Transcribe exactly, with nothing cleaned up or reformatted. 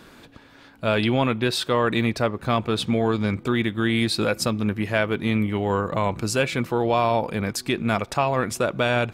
Uh, you want to discard any type of compass more than three degrees, so that's something if you have it in your uh, possession for a while and it's getting out of tolerance that bad,